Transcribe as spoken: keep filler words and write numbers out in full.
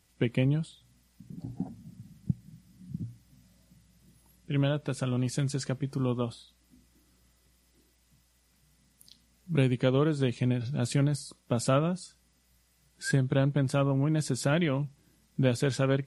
pequeños. Primera Tesalonicenses capítulo dos. Predicadores de generaciones pasadas siempre han pensado muy necesario de hacer saber